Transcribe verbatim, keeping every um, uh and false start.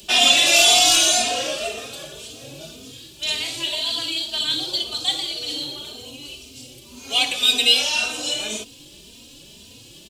ਵਾਟ ਮੰਗਣੀ